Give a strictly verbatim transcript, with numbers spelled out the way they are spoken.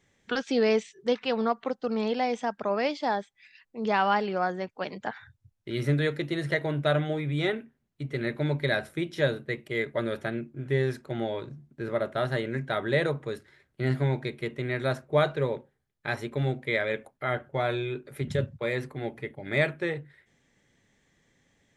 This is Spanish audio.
Pero si ves de que una oportunidad y la desaprovechas, ya valió, haz de cuenta. Y siento yo que tienes que contar muy bien y tener como que las fichas de que cuando están des, como desbaratadas ahí en el tablero, pues tienes como que, que tener las cuatro, así como que a ver a cuál ficha puedes como que comerte.